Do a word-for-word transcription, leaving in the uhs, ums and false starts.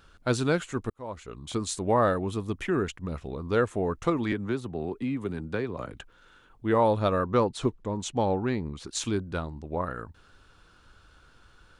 As an extra precaution, since the wire was of the purest metal and therefore totally invisible even in daylight, we all had our belts hooked on small rings that slid down the wire.